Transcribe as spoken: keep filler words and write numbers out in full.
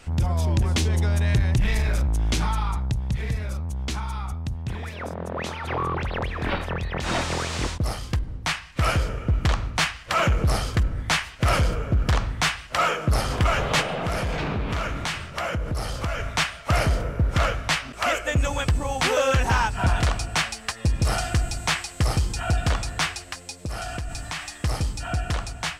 So much bigger than hip hop, hip hop, hip It's the new improved hood hop.